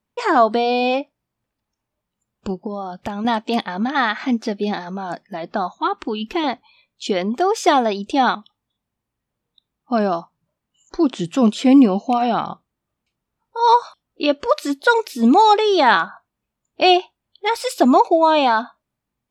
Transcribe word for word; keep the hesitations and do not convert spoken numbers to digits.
好呗。不过当那边阿嬷和这边阿嬷来到花圃一看，全都吓了一跳。哎呀，不止种牵牛花呀，哦，也不止种紫茉莉呀。诶，那是什么花呀？